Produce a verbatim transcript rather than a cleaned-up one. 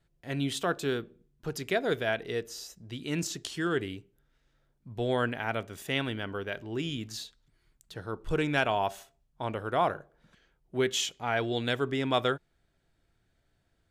And you start to put together that it's the insecurity born out of the family member that leads to her putting that off onto her daughter, which I will never be a mother.